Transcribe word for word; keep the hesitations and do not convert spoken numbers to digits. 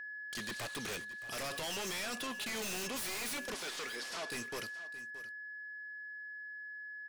aqui de Pato Branco. Para o atual momento que o mundo vive, o professor ressalta a importância